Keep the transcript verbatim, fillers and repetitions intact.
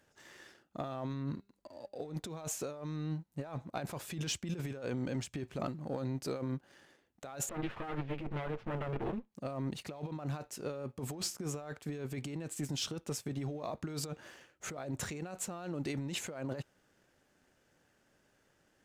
Ähm, und du hast ähm, ja einfach viele Spiele wieder im, im Spielplan. Und ähm, da ist dann die Frage, wie geht Nagelsmann damit um? Ähm, ich glaube, man hat äh, bewusst gesagt, wir, wir gehen jetzt diesen Schritt, dass wir die hohe Ablöse für einen Trainer zahlen und eben nicht für einen Recht.